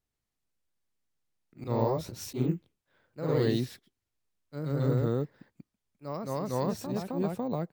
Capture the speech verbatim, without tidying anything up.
Nossa, sim. Não, é isso. Aham. Nossa, nossa, isso que eu ia falar.